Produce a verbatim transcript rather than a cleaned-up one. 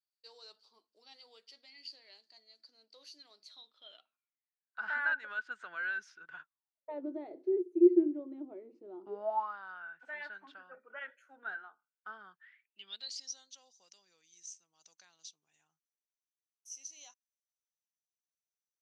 有我的朋，我感觉我这边认识的人，感觉可能都是那种翘课的。啊，那你们是怎么认识的？大家都在，就是新生中那会儿认识了。哇，新生周就不再出门了。嗯，你们的新生周活动有意思吗？都干了什么呀？其实也。